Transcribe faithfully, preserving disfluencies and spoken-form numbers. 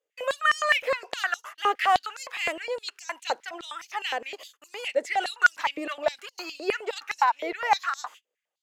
มากๆเลยค่ะแต่แล้วราคาก็ไม่แพงแล้วยังมีการจัดจำลองให้ขนาดนี้ไม่อยากจะเชื่อเลยว่าเมืองไทยมีโรงแรมที่ดีเยี่ยมยอดขนาดนี้ด้วยอะค่ะ